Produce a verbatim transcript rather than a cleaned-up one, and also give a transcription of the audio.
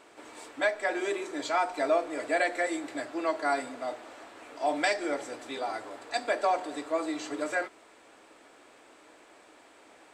Meg kell őrizni és át kell adni a gyerekeinknek, unokáinknak a megőrzött világot. Ebbe tartozik az is, hogy az ember